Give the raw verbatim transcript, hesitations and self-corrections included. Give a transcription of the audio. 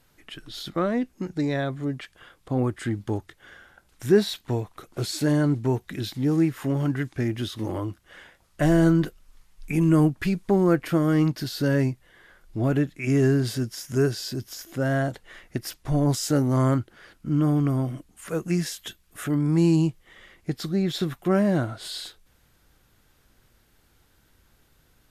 pages, right? The average poetry book. This book, a sand book, is nearly four hundred pages long. And, you know, people are trying to say what it is. It's this, it's that. It's Paul Celan. No, no. At least for me, it's Leaves of Grass.